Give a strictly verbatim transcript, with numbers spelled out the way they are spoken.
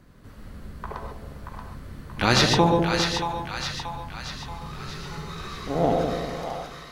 ラジコンラジコンラジコンラジコン。おお。